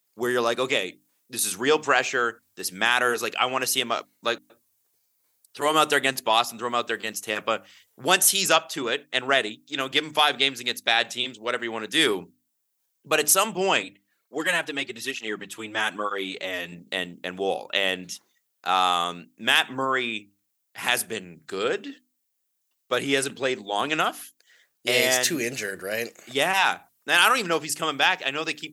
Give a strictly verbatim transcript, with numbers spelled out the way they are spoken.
where you're like, okay, this is real pressure. This matters. Like, I want to see him up, like throw him out there against Boston, throw him out there against Tampa. Once he's up to it and ready, you know, give him five games against bad teams, whatever you want to do. But at some point, we're going to have to make a decision here between Matt Murray and, and, and Woll. And um, Matt Murray has been good, but he hasn't played long enough. Yeah, and, he's too injured, right? Yeah. And I don't even know if he's coming back. I know they keep